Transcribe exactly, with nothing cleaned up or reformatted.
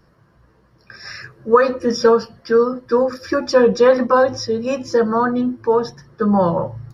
Wait with those two, two future jailbirds, read the Morning Post tomorrow.